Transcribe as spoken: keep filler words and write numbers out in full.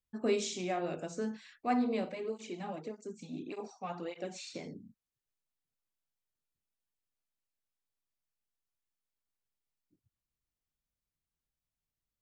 会需要的。可是万一没有被录取，那我就自己又花多一个钱。